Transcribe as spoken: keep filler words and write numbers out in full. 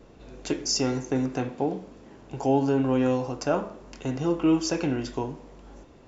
Chek Sian Tng Temple Golden Royal Hotel and Hillgrove Secondary School